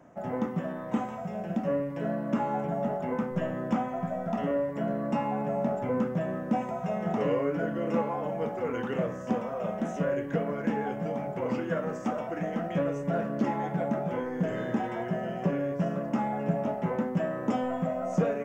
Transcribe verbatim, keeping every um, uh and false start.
То ли гром, то ли гроза, царь говорит, Божья роса, прими нас такими, как мы есть. Царь